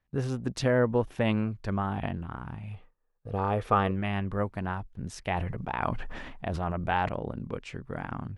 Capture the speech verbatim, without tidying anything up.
This is the terrible thing to mine eye, that I find man broken up and scattered about, as on a battle and butcher ground.